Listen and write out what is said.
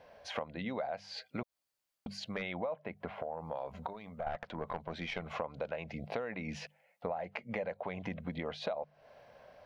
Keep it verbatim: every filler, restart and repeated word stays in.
from the U S, looks may well take the form of going back to a composition from the nineteen thirties, like Get Acquainted with Yourself,